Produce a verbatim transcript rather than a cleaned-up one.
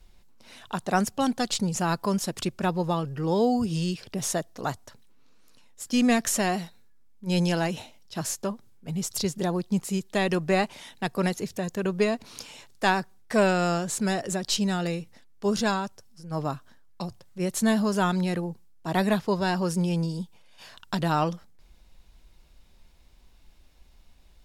A transplantační zákon se připravoval dlouhých deset let. S tím, jak se měnili často ministři zdravotnictví v té době, nakonec i v této době, tak jsme začínali pořád znova od věcného záměru, paragrafového znění a dál.